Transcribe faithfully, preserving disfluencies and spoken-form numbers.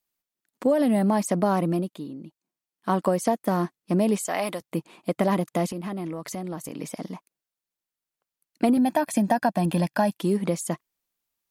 Puolen yön maissa baari meni kiinni. Alkoi sataa ja Melissa ehdotti, että lähdettäisiin hänen luokseen lasilliselle. Menimme taksin takapenkille kaikki yhdessä